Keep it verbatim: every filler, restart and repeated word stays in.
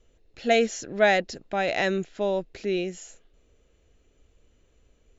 Place Red by M four, please.